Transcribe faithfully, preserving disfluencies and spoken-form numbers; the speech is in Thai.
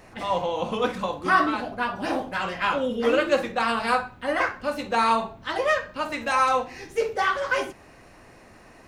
โอ้โหขอบคุณถ้ามีหกดาวผมให้หกดาวเลยอ่ะโอ้โหแล้วถ้าเกิดสิบดาวล่ะครับอะไรนะถ้าสิบดาวอะไรนะถ้าสิบดาวสิบดาวก็ให้